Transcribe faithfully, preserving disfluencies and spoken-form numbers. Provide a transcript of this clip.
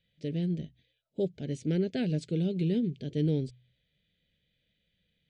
återvände hoppades man att alla skulle ha glömt att det någonsin